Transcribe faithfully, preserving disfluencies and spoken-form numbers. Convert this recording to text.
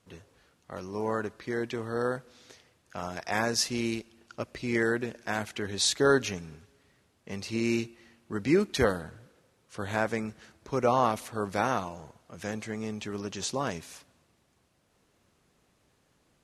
Our Lord appeared to her uh, as he appeared after his scourging, and he rebuked her for having put off her vow of entering into religious life.